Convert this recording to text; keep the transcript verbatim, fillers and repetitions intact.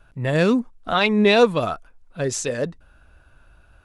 "No, I never," I said.